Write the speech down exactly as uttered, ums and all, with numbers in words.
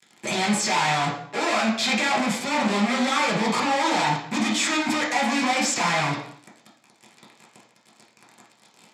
and style. Or check out an affordable and reliable Corolla with a trim for every lifestyle.